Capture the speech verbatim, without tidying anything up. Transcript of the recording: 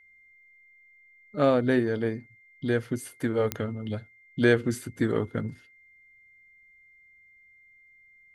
اه ليا ليا ليا في وسط الطيبة أوي كمان والله. ليا في وسط الطيبة أوي كمان.